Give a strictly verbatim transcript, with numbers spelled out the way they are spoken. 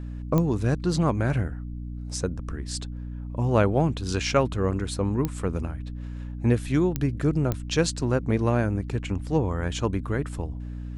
"Oh, that does not matter," said the priest. "All I want is a shelter under some roof for the night, and if you will be good enough just to let me lie on the kitchen floor, I shall be grateful."